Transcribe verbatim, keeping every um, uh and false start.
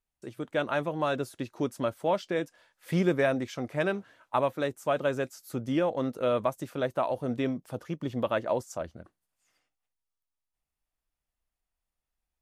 Ich würde gerne einfach mal, dass du dich kurz mal vorstellst. Viele werden dich schon kennen, aber vielleicht zwei, drei Sätze zu dir und äh, was dich vielleicht da auch in dem vertrieblichen Bereich auszeichnet.